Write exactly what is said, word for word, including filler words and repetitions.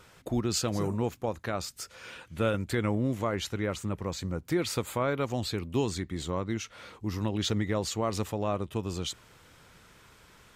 Coração Sim. é o novo podcast da Antena um, vai estrear-se na próxima terça-feira, vão ser doze episódios. O jornalista Miguel Soares a falar todas as